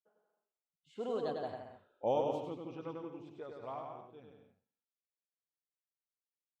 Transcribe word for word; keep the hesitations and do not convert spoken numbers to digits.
شروع ہو جاتا ہے اور اس میں کچھ نہ کچھ اس کے اثرات ہوتے ہیں۔